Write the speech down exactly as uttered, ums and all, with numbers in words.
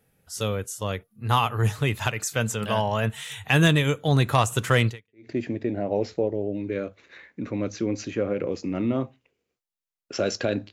So it's like not really that expensive at yeah. all. And and then it only costs the train ticket. Mit den Herausforderungen der Informationssicherheit auseinander. Das heißt, kein